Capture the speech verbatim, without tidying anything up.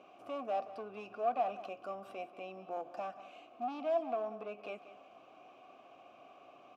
Hace dar tu vigor al que con fe te invoca. Mira al hombre que